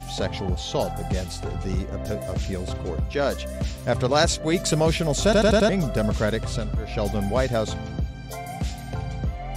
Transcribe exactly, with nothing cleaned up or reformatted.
sexual assault against the appeals court judge. After last week's emotional sentencing, Democratic Senator Sheldon Whitehouse